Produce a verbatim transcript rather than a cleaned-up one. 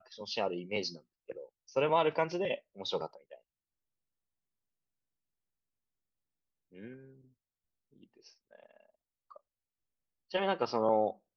クションシーンあるイメージなんですけど、それもある感じで面白かったみたい。うーん。いいですね。ちなみになんかその、